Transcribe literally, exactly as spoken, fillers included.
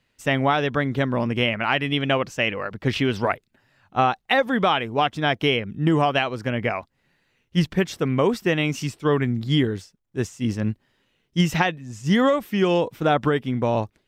saying, why are they bringing Kimbrel in the game? And I didn't even know what to say to her because she was right. Uh, everybody watching that game knew how that was going to go. He's pitched the most innings he's thrown in years this season. He's had zero feel for that breaking ball.